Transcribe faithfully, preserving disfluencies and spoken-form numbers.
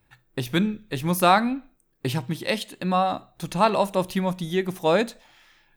Ich bin, ich muss sagen, ich habe mich echt immer total oft auf Team of the Year gefreut.